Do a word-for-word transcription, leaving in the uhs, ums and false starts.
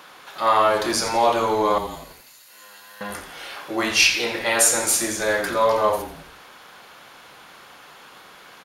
Uh, it is a model uh, which in essence is a clone of